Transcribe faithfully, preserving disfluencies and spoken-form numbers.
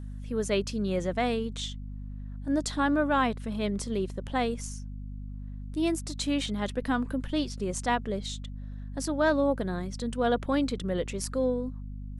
He was eighteen years of age, and the time arrived for him to leave the place. The institution had become completely established as a well-organised and well-appointed military school,